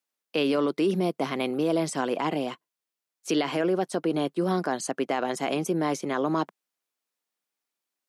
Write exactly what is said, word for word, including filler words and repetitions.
Ei ollut ihme, että hänen mielensä oli äreä, sillä he olivat sopineet Juhan kanssa pitävänsä ensimmäisinä loma